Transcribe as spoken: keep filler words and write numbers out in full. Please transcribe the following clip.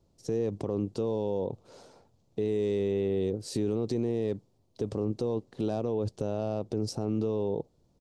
Este, de pronto, eh, si uno no tiene de pronto claro o está pensando